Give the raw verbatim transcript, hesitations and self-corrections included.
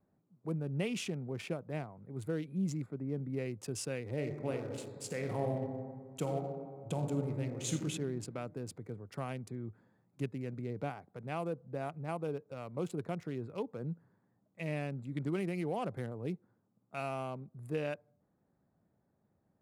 when the nation was shut down, it was very easy for the N B A to say, hey, players, stay at home. Don't, don't do anything. We're super serious about this because we're trying to get the N B A back. But now that, that, now that uh, most of the country is open and you can do anything you want, apparently, um, that